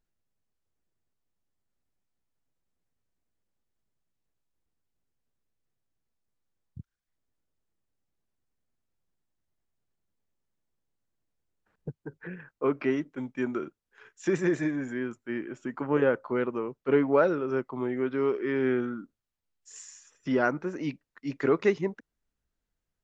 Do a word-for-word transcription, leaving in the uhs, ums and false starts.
Ok, te entiendo. Sí, sí, sí, sí, sí, estoy, estoy como de acuerdo. Pero igual, o sea, como digo yo, el, si antes, y, y creo que hay gente